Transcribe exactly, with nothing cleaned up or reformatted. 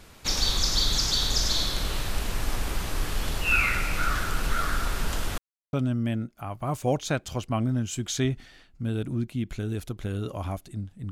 Men har bare fortsat trods manglende succes med at udgive plade efter plade og haft en, en